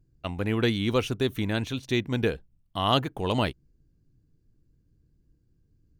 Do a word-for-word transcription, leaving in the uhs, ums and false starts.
കമ്പനിയുടെ ഈ വർഷത്തെ ഫിനാൻഷ്യൽ സ്റ്റേറ്റ്മെന്റ് ആകെ കുളമായി.